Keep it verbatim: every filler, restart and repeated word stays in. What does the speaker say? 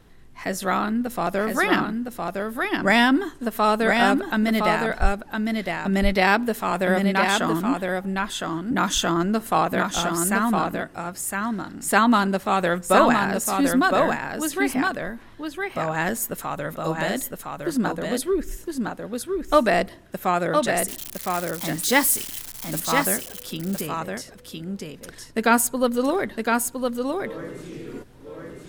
Hezron, the father of Hezron, Ram, the father of Ram. Ram, the father Ram, of Aminadab, the father of Aminadab. Aminadab, the father Aminadab, of Nahshon, the father of Nahshon. Nahshon, the father Nahshon, of Salmon, the father of Salmon. Salmon, the father of Boaz, Salmon, the father whose of mother Boaz, was whose mother was Rahab. Boaz, the father of Boaz, Obed, the father whose of mother Obed, was Ruth, whose mother was Ruth. Obed, the father of Obed, Jesse, the father of and Jesse. Jesse. And the father Jesse, of King David. The father of King David. The gospel of the Lord. The gospel of the Lord.